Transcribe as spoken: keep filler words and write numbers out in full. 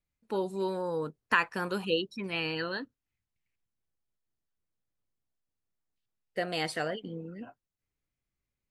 O povo tacando hate nela. Também acho ela linda.